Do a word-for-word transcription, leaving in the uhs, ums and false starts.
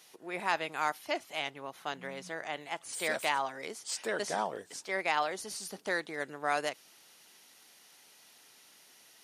we're having our fifth annual fundraiser, and at Stair fifth. Galleries. Stair this Galleries. Is, Stair Galleries. This is the third year in a row that